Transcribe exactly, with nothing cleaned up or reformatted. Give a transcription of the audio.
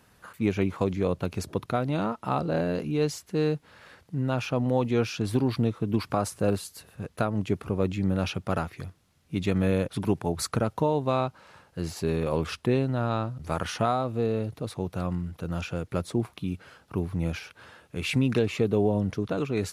jeżeli chodzi o takie spotkania, ale jest nasza młodzież z różnych duszpasterstw, tam gdzie prowadzimy nasze parafie. Jedziemy z grupą z Krakowa, z Olsztyna, Warszawy, to są tam te nasze placówki, również Śmigel się dołączył, także jest